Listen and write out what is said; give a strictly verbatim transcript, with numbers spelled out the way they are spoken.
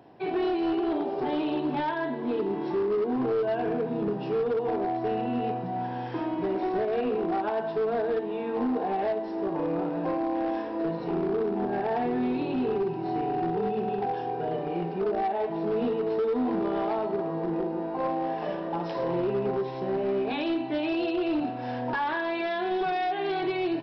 Watch what you ask for, 'cause you marry easy. But if you ask me tomorrow, I'll say the same.